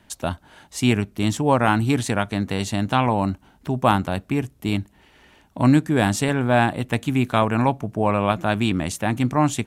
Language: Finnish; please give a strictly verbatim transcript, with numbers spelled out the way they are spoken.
siirryttiin suoraan hirsirakenteiseen taloon, tupaan tai pirttiin, on nykyään selvää, että kivikauden loppupuolella tai viimeistäänkin pronssikaudella